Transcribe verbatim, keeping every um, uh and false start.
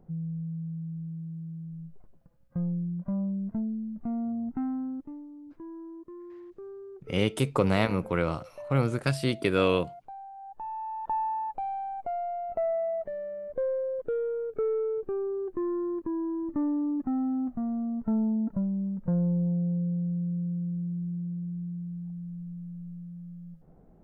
えー、結構悩む、これは。これ難しいけど、